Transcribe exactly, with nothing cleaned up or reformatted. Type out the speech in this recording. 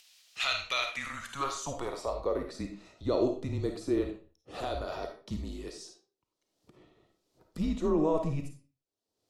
Hän päätti ryhtyä supersankariksi ja otti nimekseen Hämähäkkimies. Peter laati